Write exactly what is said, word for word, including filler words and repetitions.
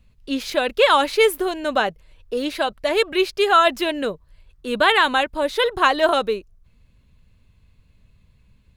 ঈশ্বরকে অশেষ ধন্যবাদ এই সপ্তাহে বৃষ্টি হওয়ার জন্য। এবার আমার ফসল ভালো হবে।